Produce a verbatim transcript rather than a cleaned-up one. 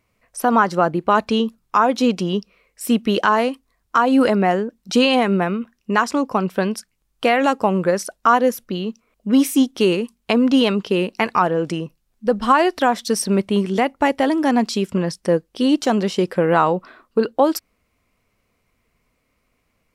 Samajwadi Party, R J D, C P I, I U M L, J M M, National Conference, Kerala Congress, R S P, V C K, M D M K and R L D. The Bharat Rashtra Samiti, led by Telangana Chief Minister K. Chandrasekhar Rao, will also